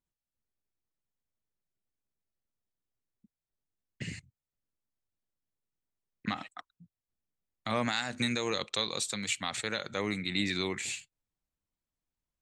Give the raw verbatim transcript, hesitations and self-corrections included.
مع هو معاها اتنين دوري ابطال اصلا، مش مع فرق دوري انجليزي دول.